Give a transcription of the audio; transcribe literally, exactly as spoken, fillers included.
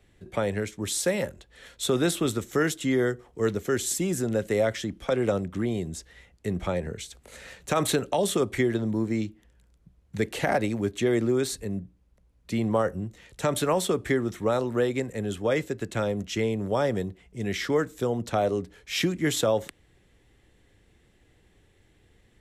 Pinehurst were sand. So this was the first year or the first season that they actually putted on greens in Pinehurst. Thompson also appeared in the movie The Caddy with Jerry Lewis and Dean Martin. Thompson also appeared with Ronald Reagan and his wife at the time, Jane Wyman, in a short film titled Shoot Yourself.